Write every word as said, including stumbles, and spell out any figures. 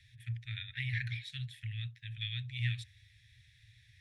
فانت اي حاجه حصلت في الوقت في الاوقات دي هي